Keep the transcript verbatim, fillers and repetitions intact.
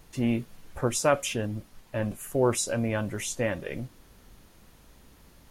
perception, and force and the understanding.